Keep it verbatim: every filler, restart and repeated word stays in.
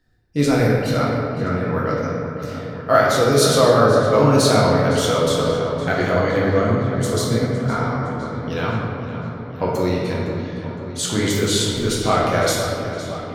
He's not here, so you don't need to worry about that. All right, so this is our bonus Halloween episode. So happy Halloween, everyone who's listening. Um, you know, hopefully you can squeeze this this podcast